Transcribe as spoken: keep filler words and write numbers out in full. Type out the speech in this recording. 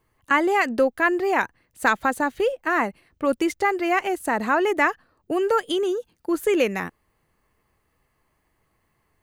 ᱟᱞᱮᱭᱟᱜ ᱫᱳᱠᱟᱱ ᱨᱮᱭᱟᱜ ᱥᱟᱯᱷᱟᱼᱥᱟᱹᱯᱷᱤ ᱟᱨ ᱯᱨᱚᱛᱤᱥᱴᱷᱟᱱ ᱨᱮᱭᱟᱜ ᱮ ᱥᱟᱨᱦᱟᱣ ᱞᱮᱫᱟ ᱩᱱᱫᱚ ᱤᱧᱤᱧ ᱠᱩᱥᱤ ᱞᱮᱱᱟ ᱾